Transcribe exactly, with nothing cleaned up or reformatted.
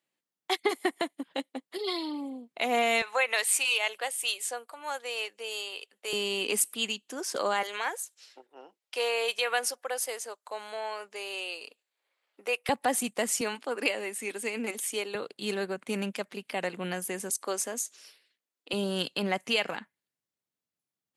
Eh, bueno, sí, algo así. Son como de, de, de espíritus o almas Ujú. que llevan su proceso como de, de capacitación, podría decirse, en el cielo y luego tienen que aplicar algunas de esas cosas eh, en la tierra.